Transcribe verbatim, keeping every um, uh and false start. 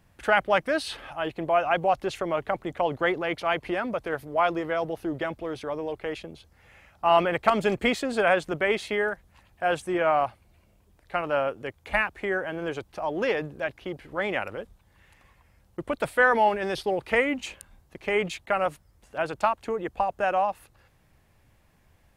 trap like this. Uh, you can buy, I bought this from a company called Great Lakes I P M, but they're widely available through Gempler's or other locations. Um, and it comes in pieces. It has the base here, has the uh, kind of the, the cap here, and then there's a, a lid that keeps rain out of it. We put the pheromone in this little cage. The cage kind of has a top to it. You pop that off.